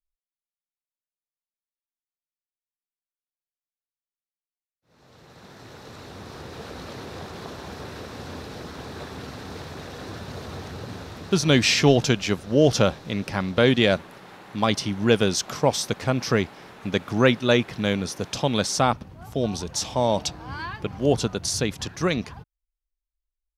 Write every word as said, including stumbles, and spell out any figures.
There's no shortage of water in Cambodia. Mighty rivers cross the country, and the Great Lake, known as the Tonle Sap, forms its heart. But water that's safe to drink